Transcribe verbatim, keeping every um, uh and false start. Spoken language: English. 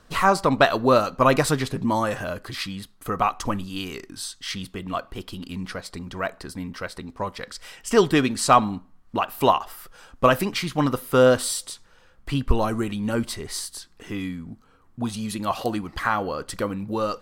has done better work, but I guess I just admire her because she's, for about twenty years, she's been, like, picking interesting directors and interesting projects. Still doing some, like, fluff, but I think she's one of the first people I really noticed who was using her Hollywood power to go and work